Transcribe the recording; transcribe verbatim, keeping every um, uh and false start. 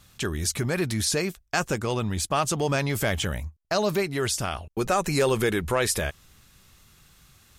is committed to safe, ethical, and responsible manufacturing. Elevate your style without the elevated price tag.